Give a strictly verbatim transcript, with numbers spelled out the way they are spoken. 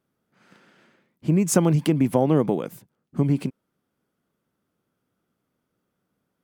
He needs someone he can be vulnerable with, whom he can